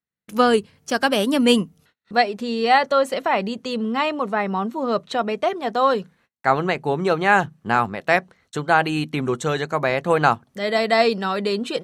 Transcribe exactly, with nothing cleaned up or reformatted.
vời cho các bé nhà mình. Vậy thì tôi sẽ phải đi tìm ngay một vài món phù hợp cho bé Tép nhà tôi. Cảm ơn mẹ Cốm nhiều nha. Nào mẹ Tép, chúng ta đi tìm đồ chơi cho các bé thôi nào. Đây đây đây, nói đến chuyện